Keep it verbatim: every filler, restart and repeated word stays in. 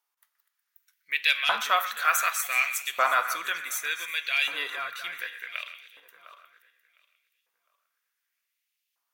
Mit der Mannschaft Kasachstans gewann er zudem die Silbermedaille im Teamwettbewerb.